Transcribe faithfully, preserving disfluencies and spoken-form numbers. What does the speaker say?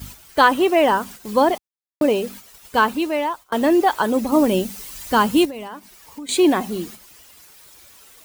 काही वेळा वर मुळे, काही वेळा आनंद अनुभवणे, काही वेळा खुशी नाही.